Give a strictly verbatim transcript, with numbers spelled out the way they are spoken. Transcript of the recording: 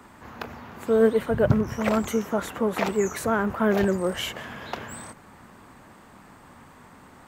for if I got if I want to fast pause the video, because I am kind of in a rush.